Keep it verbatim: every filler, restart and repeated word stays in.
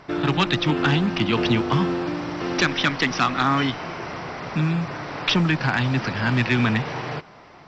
rồi bố từ chụp anh kì vô nhiều ó chẳng phim tranh sòng ai ừ phim lưu thả anh nên sẵn há miền rương mà này